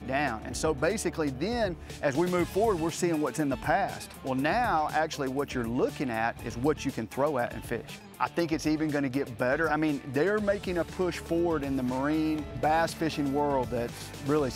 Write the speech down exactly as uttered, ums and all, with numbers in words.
down. And so basically then, as we move forward, we're seeing what's in the past. Well, now actually what you're looking at is what you can throw at and fish. I think it's even going to get better. I mean, they're making a push forward in the marine bass fishing world that's really